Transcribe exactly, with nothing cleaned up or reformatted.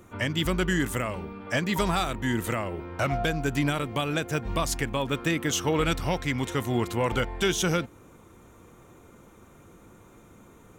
En die van de buurvrouw. En die van haar buurvrouw. Een bende die naar het ballet, het basketbal, de tekenschool en het hockey moet gevoerd worden. Tussen het...